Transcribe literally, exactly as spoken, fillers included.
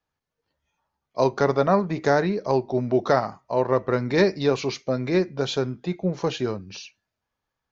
El cardenal vicari el convocà, el reprengué i el suspengué de sentir confessions.